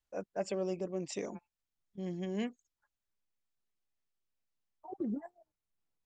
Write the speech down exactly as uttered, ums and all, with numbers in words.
That, that's a really good one too. Mm-hmm.